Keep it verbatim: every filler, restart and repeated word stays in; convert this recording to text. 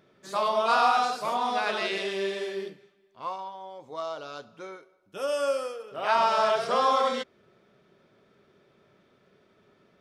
S'en va, s'en aller. En voilà deux. Deux. La jolie.